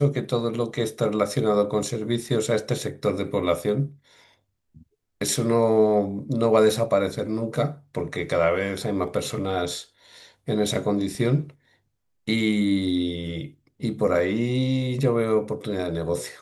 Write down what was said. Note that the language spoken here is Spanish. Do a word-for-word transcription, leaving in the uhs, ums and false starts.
que todo lo que está relacionado con servicios a este sector de población, eso no, no va a desaparecer nunca, porque cada vez hay más personas en esa condición y, y por ahí yo veo oportunidad de negocio.